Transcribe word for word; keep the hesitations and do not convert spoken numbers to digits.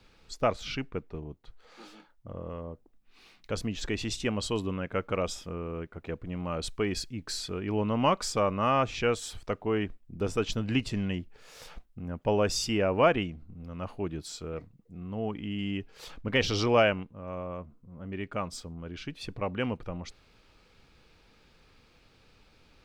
Starship — это вот э, космическая система, созданная как раз, э, как я понимаю, SpaceX Илона Маска. Она сейчас в такой достаточно длительной полосе аварий находится. Ну и мы, конечно, желаем э, американцам решить все проблемы, потому что